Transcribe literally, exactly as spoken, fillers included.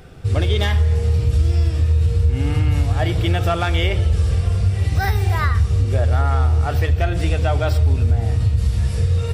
बन गई ना? आरिफ किन्ना चलेंगे घर। और फिर कल जी जाओगा स्कूल में।